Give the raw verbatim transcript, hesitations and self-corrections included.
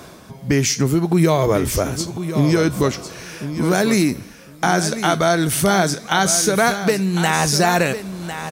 بشنوه بگو یا ابوالفضل، این یادت باشه. ولی از ابوالفضل اسرع به نظر